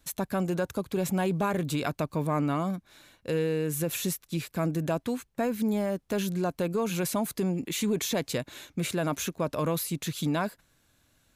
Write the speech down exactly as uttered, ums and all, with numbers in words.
jest ta kandydatka, która jest najbardziej atakowana y, ze wszystkich kandydatów. Pewnie też dlatego, że są w tym siły trzecie. Myślę na przykład o Rosji czy Chinach.